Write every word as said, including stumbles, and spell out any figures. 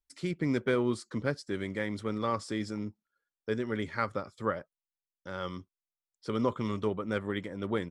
keeping the Bills competitive in games when last season they didn't really have that threat. Um, so we're knocking on the door, but never really getting the win.